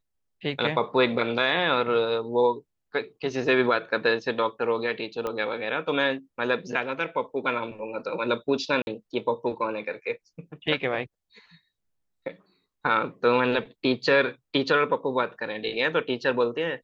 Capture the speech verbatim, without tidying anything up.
ठीक मतलब है। पप्पू एक बंदा है और वो क- किसी से भी बात करता है, जैसे डॉक्टर हो गया, टीचर हो गया वगैरह, तो मैं मतलब ज्यादातर पप्पू का नाम लूंगा, तो मतलब पूछना नहीं कि पप्पू कौन है करके। ठीक है भाई। हाँ, तो मतलब टीचर टीचर और पप्पू बात करें, ठीक है, तो टीचर बोलती है,